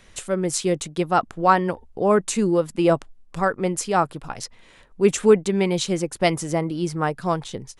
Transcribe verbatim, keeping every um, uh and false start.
for Monsieur to give up one or two of the apartments he occupies, which would diminish his expenses and ease my conscience.